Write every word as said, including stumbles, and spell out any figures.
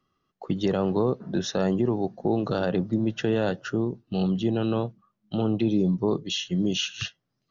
kugira ngo dusangire ubukungahare bw'imico yacu mu mbyino no mu ndirimbo bishimishije